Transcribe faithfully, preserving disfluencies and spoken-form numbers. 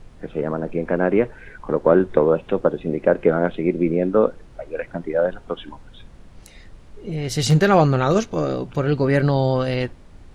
que se llaman aquí en Canarias, con lo cual todo esto parece indicar que van a seguir viniendo en mayores cantidades en los próximos meses. Eh, ¿Se sienten abandonados por, por el gobierno eh,